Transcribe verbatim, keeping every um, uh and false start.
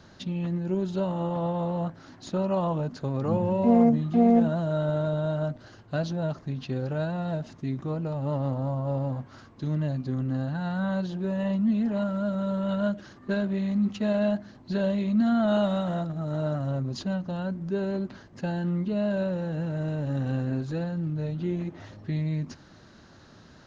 این روزا سراغ تو رو میگیرن، از وقتی که رفتی گلا دونه دونه از بین میرن. ببین که زینب چقدر دل تنگ زندگی بیت